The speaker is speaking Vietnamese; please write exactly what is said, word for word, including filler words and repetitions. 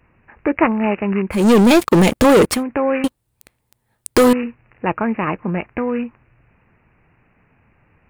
Tôi càng ngày càng nhìn thấy nhiều nét của mẹ tôi ở trong tôi. Tôi là con gái của mẹ tôi.